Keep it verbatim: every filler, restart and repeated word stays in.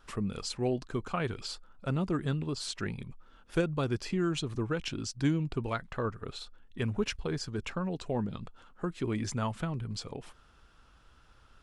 From this rolled Cocytus, another endless stream, fed by the tears of the wretches doomed to black Tartarus, in which place of eternal torment Hercules now found himself.